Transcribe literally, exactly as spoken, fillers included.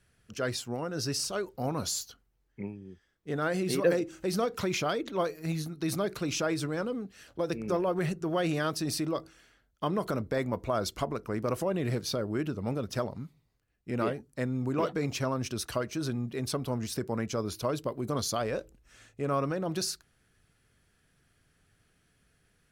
Jace Reiners, they're so honest. Mm. You know, he's he he, he's not cliched. Like he's there's no cliches around him. Like the, mm. the, like the way he answered, he said, "Look, I'm not going to bag my players publicly, but if I need to have to say a word to them, I'm going to tell them." You know, yeah. and we like yeah. being challenged as coaches, and, and sometimes you step on each other's toes, but we're going to say it. You know what I mean? I'm just